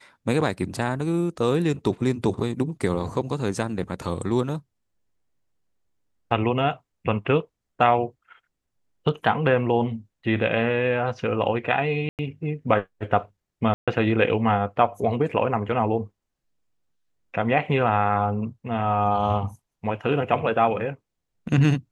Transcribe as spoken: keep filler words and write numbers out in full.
Mấy cái bài kiểm tra nó cứ tới liên tục liên tục ấy, đúng kiểu là không có thời gian để mà thở luôn á. Thật luôn á, tuần trước tao thức trắng đêm luôn chỉ để sửa lỗi cái bài tập mà cơ sở dữ liệu mà tao cũng không biết lỗi nằm chỗ nào luôn. Cảm giác như là à, mọi thứ đang chống lại tao vậy á.